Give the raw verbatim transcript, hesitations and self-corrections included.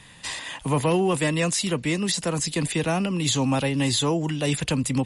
Vaovao avy any Antsirabe no isarantsika ny fiarahana amin'izao maraina izao olona efatra amin'ny